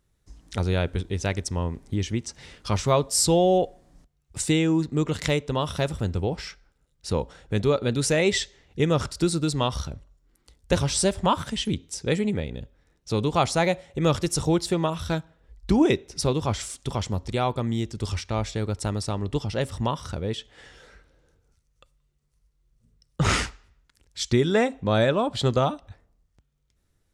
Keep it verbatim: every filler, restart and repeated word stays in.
also ja, ich, ich sage jetzt mal, hier in der Schweiz, kannst du halt so viele Möglichkeiten machen, einfach wenn du willst. So, wenn du, wenn du sagst, ich möchte das und das machen, dann kannst du es einfach machen in der Schweiz. Weißt du, was ich meine? So, du kannst sagen, ich möchte jetzt einen Kurzfilm machen, do it. So, du, kannst, du kannst Material mieten, du kannst Darsteller zusammensammeln, du kannst einfach machen, weißt du? Stille, Maelo, bist du noch da?